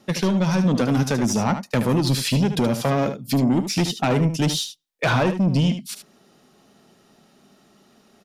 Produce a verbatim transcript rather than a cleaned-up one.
Erklärung gehalten und darin hat er gesagt, er wolle so viele Dörfer wie möglich eigentlich erhalten, die